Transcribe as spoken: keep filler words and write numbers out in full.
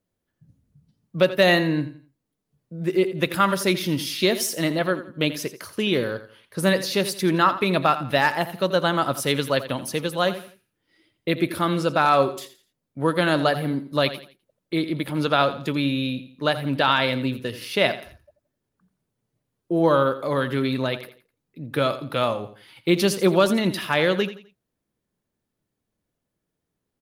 But then the, the conversation shifts and it never makes it clear, because then it shifts to not being about that ethical dilemma of save his life, don't save his life. It becomes about, we're going to let him, like, it, it becomes about, do we let him die and leave the ship? Or, or do we like go, go? It just, it wasn't entirely